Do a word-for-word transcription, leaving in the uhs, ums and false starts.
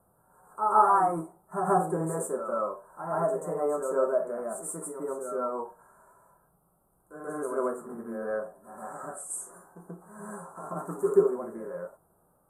I have to miss it, though. I had a ten a.m. show that day, a six p.m. show. There's no way for me to be there. I really want to be there.